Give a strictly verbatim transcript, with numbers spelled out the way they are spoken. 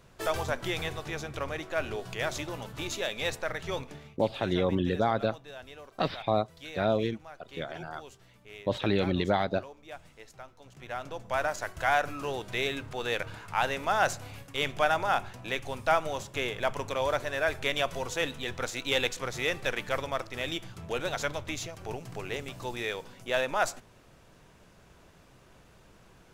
Estamos aquí en Es Noticias Centroamérica, lo que ha sido noticia en esta región. واصحى اليوم اللي بعده اصحى داوم ارجع انام. واصحى اليوم اللي بعده. Están conspirando para sacarlo del poder. Además, en Panamá le contamos que la Procuradora General Kenia Porcel y el, y el expresidente Ricardo Martinelli vuelven a hacer noticia por un polémico video. Y además